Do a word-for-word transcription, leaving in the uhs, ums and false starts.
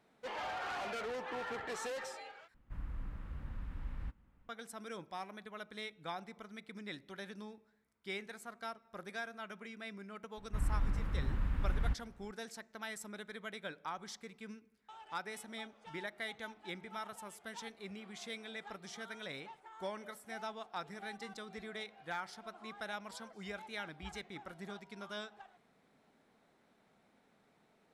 Under Rule two fifty-six. പകൽ സമരവും parliament വളപ്പിലെ Gandhi പ്രതിമയ്ക്ക് മുന്നിൽ തുടരുന്നു. കേന്ദ്ര സർക്കാർ പ്രതികാര നടപടിയുമായി മുന്നോട്ട് പോകുന്ന സാഹചര്യത്തിൽ പ്രതിപക്ഷം കൂടുതൽ ശക്തമായ സമരപരിപാടികൾ ആവിഷ്കരിക്കും. അതേസമയം വിലക്കയറ്റം, എംപിമാരുടെ സസ്പെൻഷൻ എന്നീ വിഷയങ്ങളിലെ പ്രതിഷേധങ്ങളെ കോൺഗ്രസ് നേതാവ് അധീർ രഞ്ജൻ ചൗധരിയുടെ രാഷ്ട്രപത്നി പരാമർശം ഉയർത്തിയാണ് ബി ജെ പി പ്രതിരോധിക്കുന്നത്.